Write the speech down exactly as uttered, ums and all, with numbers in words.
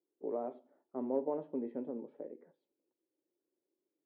polars amb molt bones condicions atmosfèriques.